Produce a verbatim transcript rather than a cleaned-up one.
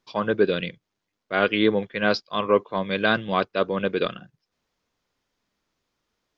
خانه بدانیم. بقیه ممکن است آن را کاملا مؤدبانه بدانند.